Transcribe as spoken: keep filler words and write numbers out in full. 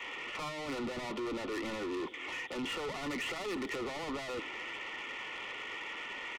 phone, and then I'll do another interview. And so I'm excited because all of that is